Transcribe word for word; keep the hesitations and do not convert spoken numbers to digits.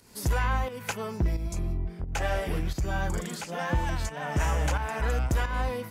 Slide for me, hey. When you slide, when you slide, when you slide, I'll ride or die